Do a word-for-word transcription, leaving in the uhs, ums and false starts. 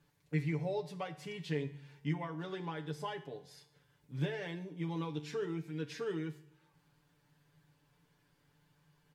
If you hold to my teaching, you are really my disciples. Then you will know the truth, and the truth